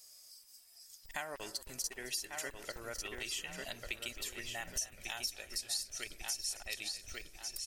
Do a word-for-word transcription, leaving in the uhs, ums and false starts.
Harold considers the trip a revelation and begins renouncing aspects of straight society.